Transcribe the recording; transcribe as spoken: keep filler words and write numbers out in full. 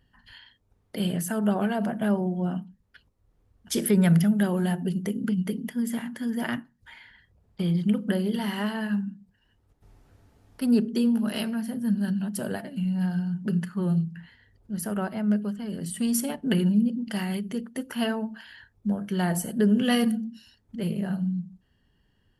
Để sau đó là bắt đầu ờ, chị phải nhẩm trong đầu là bình tĩnh, bình tĩnh, thư giãn, thư giãn. Để đến lúc đấy là cái nhịp tim của em nó sẽ dần dần nó trở lại ờ, bình thường. Rồi sau đó em mới có thể suy xét đến những cái tiếp tiếp theo. Một là sẽ đứng lên để